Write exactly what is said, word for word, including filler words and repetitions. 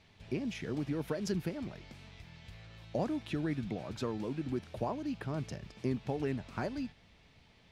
and share with your friends and family. Auto-curated blogs are loaded with quality content and pull in highly